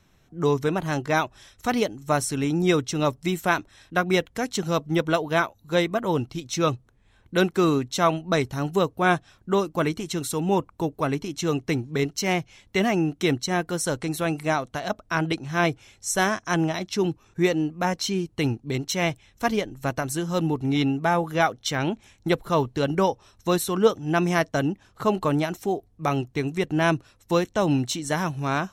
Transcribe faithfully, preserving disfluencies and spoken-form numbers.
Đối với mặt hàng gạo, phát hiện và xử lý nhiều trường hợp vi phạm, đặc biệt các trường hợp nhập lậu gạo gây bất ổn thị trường. Đơn cử trong bảy tháng vừa qua, đội quản lý thị trường số một, Cục Quản lý Thị trường tỉnh Bến Tre tiến hành kiểm tra cơ sở kinh doanh gạo tại ấp An Định hai, xã An Ngãi Trung, huyện Ba Chi, tỉnh Bến Tre, phát hiện và tạm giữ hơn một nghìn bao gạo trắng nhập khẩu từ Ấn Độ với số lượng năm mươi hai tấn, không có nhãn phụ bằng tiếng Việt Nam với tổng trị giá hàng hóa